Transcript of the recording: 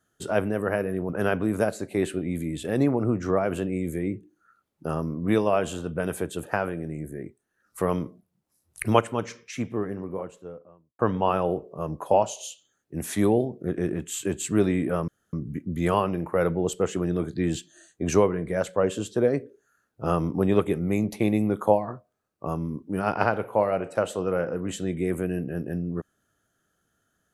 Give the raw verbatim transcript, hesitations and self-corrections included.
I've never had anyone, and I believe that's the case with E Vs. Anyone who drives an E V um, realizes the benefits of having an E V, from much, much cheaper in regards to um, per mile um, costs in fuel. It, it's, it's really um, beyond incredible, especially when you look at these exorbitant gas prices today. Um, when you look at maintaining the car, um, I mean, I, I had a car out of Tesla that I recently gave in and, and, and